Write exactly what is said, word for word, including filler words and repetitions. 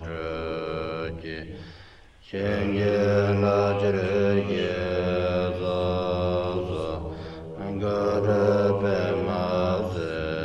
Kenge